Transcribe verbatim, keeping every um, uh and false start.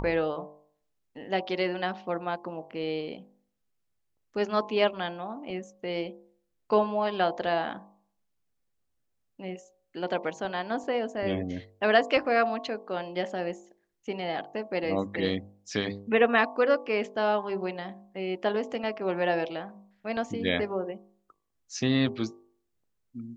pero la quiere de una forma como que, pues no tierna, ¿no? Este, como la otra, es la otra persona, no sé, o sea, Ya, ya. la verdad es que juega mucho con, ya sabes, cine de arte, pero Ok, este, sí, pero me acuerdo que estaba muy buena. Eh, tal vez tenga que volver a verla. Bueno, sí, ya. debo de. Sí, pues